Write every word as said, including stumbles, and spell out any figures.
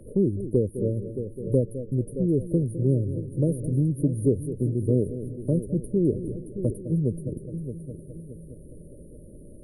Prove, therefore, that material things then must needs exist in the world, as material, but in the type.